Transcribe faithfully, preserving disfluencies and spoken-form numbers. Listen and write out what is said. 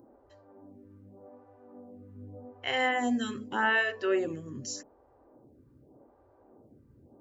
En dan uit door je mond.